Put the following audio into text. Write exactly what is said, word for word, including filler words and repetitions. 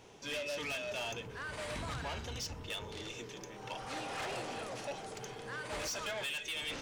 sull'altare. Quanto ne sappiamo dei, dei, dei pop? Ne sappiamo relativamente